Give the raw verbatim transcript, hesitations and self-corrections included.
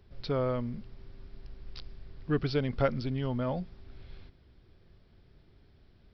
um, representing patterns in U M L.